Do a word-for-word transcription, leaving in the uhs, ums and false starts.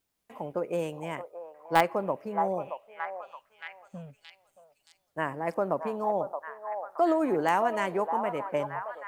ของตัวเองเนี่ยหลายคนบอกพี่โง่นะหลายคนบอกพี่โง่ก็รู้อยู่แล้วว่านายกก็ไม่ได้เป็น